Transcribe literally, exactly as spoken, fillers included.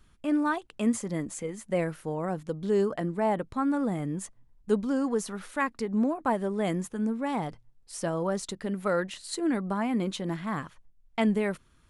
In like incidences, therefore, of the blue and red upon the lens, the blue was refracted more by the lens than the red, so as to converge sooner by an inch and a half, and therefore